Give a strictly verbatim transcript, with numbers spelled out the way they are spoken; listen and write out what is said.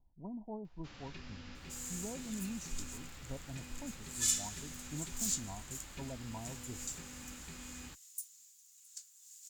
When Horace was fourteen, he read in the newspaper that an apprentice was wanted in a printing office eleven miles distant.